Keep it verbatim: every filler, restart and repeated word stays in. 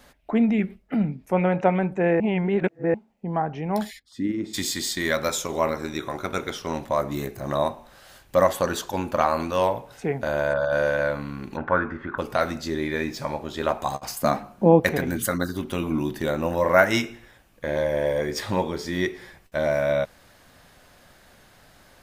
Quindi fondamentalmente in mille, immagino. Sì, sì, sì, sì, adesso guarda, ti dico anche perché sono un po' a dieta, no? Però sto riscontrando Sì, ehm, un po' di difficoltà a digerire, diciamo così, la pasta e ok. tendenzialmente tutto il glutine. Non vorrei, eh, diciamo così,